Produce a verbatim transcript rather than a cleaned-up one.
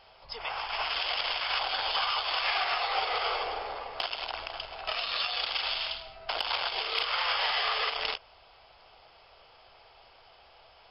Jimmy.